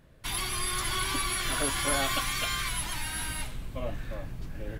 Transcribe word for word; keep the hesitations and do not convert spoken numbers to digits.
Oh crap. Hold on, hold on.